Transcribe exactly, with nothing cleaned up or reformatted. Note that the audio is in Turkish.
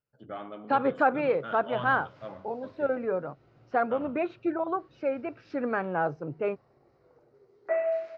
gibi anlamında Tabii, diyorsun, değil mi? tabii, He, o tabii. Ha, anlamda. Tamam, onu okay. söylüyorum. Sen bunu Tamam. beş kiloluk şeyde pişirmen lazım, ten